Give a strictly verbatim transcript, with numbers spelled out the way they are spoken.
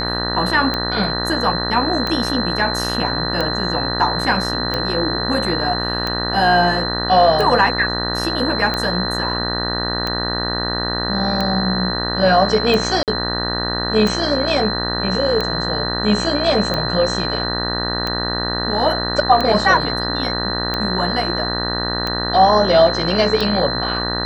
好像这种比较目的性比较强的这种导向型的业务，我会觉得呃，哦、对我来讲心里会比较挣扎。嗯，了解。你是你是念你是怎么说？你是念什么科系的？我这方面我大学是念语文类的。哦，了解。你应该是英文吧？